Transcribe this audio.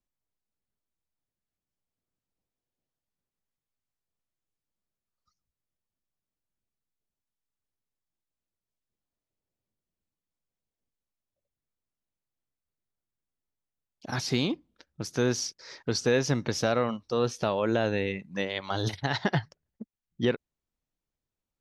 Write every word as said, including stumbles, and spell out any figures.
¿Ah, sí? Ustedes, ustedes empezaron toda esta ola de, de maldad.